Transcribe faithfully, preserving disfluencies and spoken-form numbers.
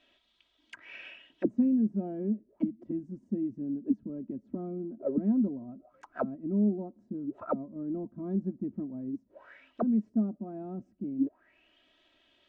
It seems as though it is a season that this word gets thrown around a lot uh, in all lots of, uh, or in all kinds of different ways. Let me start by asking,